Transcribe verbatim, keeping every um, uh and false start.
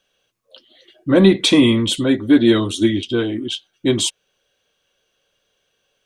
Many teens make videos these days.